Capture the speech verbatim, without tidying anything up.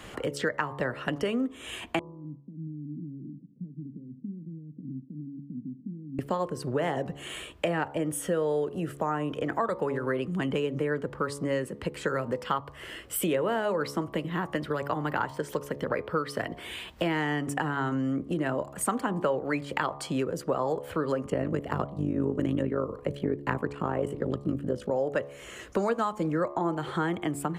It's you're out there hunting and you follow this web uh, until you find an article you're reading one day, and there the person is a picture of the top C O O, or something happens. We're like, oh my gosh, this looks like the right person. And, um, you know, sometimes they'll reach out to you as well through LinkedIn without you, when they know you're, if you advertise that you're looking for this role. But, but more than often, you're on the hunt and somehow